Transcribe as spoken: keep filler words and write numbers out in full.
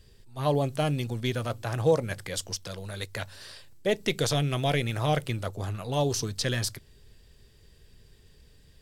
Mä haluan tämän niin kuin viitata tähän Hornet-keskusteluun, eli pettikö Sanna Marinin harkinta, kun hän lausui Zelenskille